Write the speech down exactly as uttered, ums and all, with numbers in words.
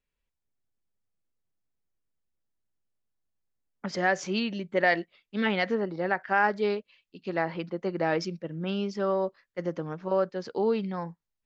O sea, sí, literal. Imagínate salir a la calle y que la gente te grabe sin permiso, que te tome fotos. Uy, no.